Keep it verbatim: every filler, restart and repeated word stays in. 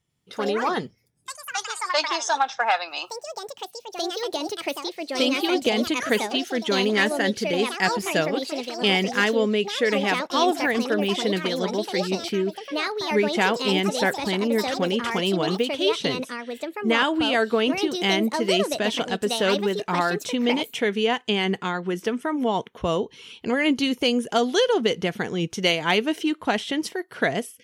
twenty-one. Thank you so much for having me. Thank you again to Christy for joining us. Thank you again to Christy for joining us on today's episode. And I will make sure to have all of her information available for you to reach out and start planning your twenty twenty-one vacations. Now we are going to end today's special episode with our two-minute trivia and our Wisdom from Walt quote. And we're going to do things a little bit differently today. I have a few questions for Chris.